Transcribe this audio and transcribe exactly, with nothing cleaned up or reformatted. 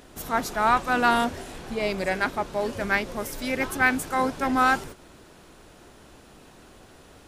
Das kannst du runterlassen. Die haben wir dann nachher gebaut, am MyPost vierundzwanzig Automat.